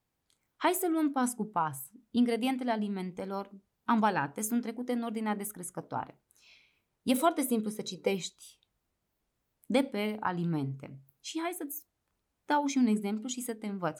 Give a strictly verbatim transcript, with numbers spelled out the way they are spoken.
Hai să luăm pas cu pas. Ingredientele alimentelor ambalate sunt trecute în ordinea descrescătoare. E foarte simplu să citești de pe alimente. Și hai să-ți dau și un exemplu și să te învăț.